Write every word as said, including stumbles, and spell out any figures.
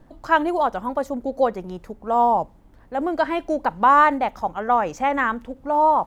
ครั้งที่กูออกจากห้องประชุมกูโกรธอย่างนี้ทุกรอบแล้วมึงก็ให้กูกลับบ้านแดกของอร่อยแช่น้ำทุกรอบ